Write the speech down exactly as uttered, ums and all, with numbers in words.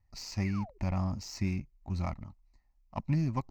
صحیح طرح سے گزارنا. اپنے وقت